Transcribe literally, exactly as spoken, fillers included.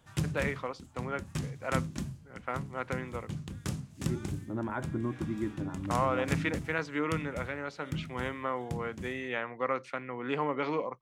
انت ايه خلاص انت مودك اتقلب فاهم مية وتمانين درجه. انا معاك في النقطه دي جدا عامه. اه لان في في ناس بيقولوا ان الاغاني مثلا مش مهمه ودي يعني مجرد فن، وليه هما بياخدوا